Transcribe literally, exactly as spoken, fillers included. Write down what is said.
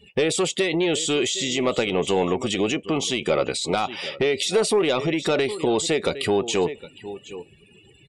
えー、そしてニュースしちじまたぎのゾーンろくじごじゅっぷん過ぎからですが、えー、岸田総理アフリカ歴訪成果強調。